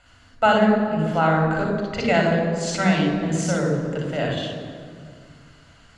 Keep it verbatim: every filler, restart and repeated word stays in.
Butter and flour cooked together, strain and serve with the fish.